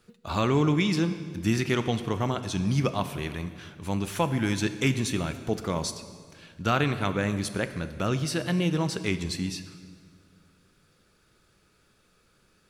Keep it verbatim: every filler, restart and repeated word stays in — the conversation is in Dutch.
Hallo Louise, deze keer op ons programma is een nieuwe aflevering van de fabuleuze Agency Live podcast. Daarin gaan wij in gesprek met Belgische en Nederlandse agencies